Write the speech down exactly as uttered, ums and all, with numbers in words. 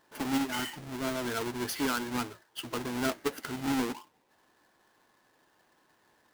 familia acomodada de la burguesía alemana. Su padre era oftalmólogo.